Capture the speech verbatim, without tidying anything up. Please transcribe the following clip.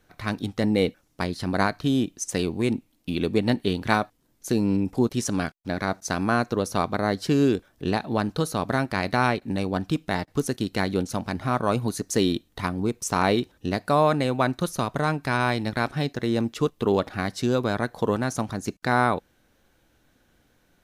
ทางอินเทอร์เน็ตไปชำระที่เซเว่นอีเลฟเว่นนั่นเองครับซึ่งผู้ที่สมัครนะครับสามารถตรวจสอบรายชื่อและวันทดสอบร่างกายได้ในวันที่แปดพฤศจิกายนสองพันห้าร้อยหกสิบสี่ทางเว็บไซต์และก็ในวันทดสอบร่างกายนะครับให้เตรียมชุดตรวจหาเชื้อไวรัสโคโรนาสองพันสิบเก้า